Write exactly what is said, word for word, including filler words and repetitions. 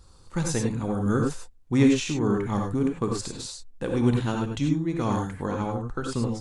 Pressing our mirth, we assured our good hostess that we would have a due regard for our personal